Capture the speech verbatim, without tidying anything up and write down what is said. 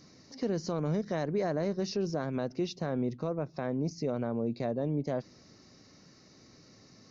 که رسانه‌های غربی علیه قشر زحمتکش، تعمیرکار و فنی سیاه‌نمایی کردن می‌ترسند